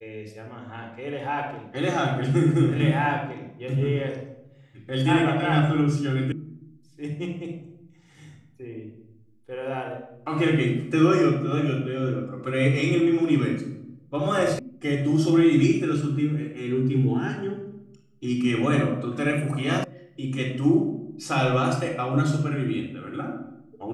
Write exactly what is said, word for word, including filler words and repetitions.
eh, se llama, ha- que él es hacker, Él es ángel. él es hacker, y él llega, Él tiene que dale, tener la dale, solución. sí, sí, pero dale, Ok, ok, te doy otro, te doy otro, te doy otro, pero es en el mismo universo. Vamos a decir que tú sobreviviste los últimos, el último año y que, bueno, tú te refugiaste y que tú salvaste a una superviviente, ¿verdad?